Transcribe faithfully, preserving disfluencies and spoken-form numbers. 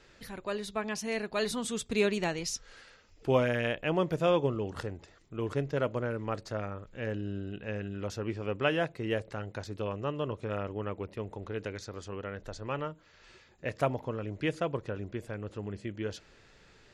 ¿Cuáles van a ser, cuáles son sus prioridades? Pues hemos empezado con lo urgente. Lo urgente era poner en marcha el, el, los servicios de playas, que ya están casi todos andando. Nos queda alguna cuestión concreta que se resolverá en esta semana. Estamos con la limpieza, porque la limpieza en nuestro municipio es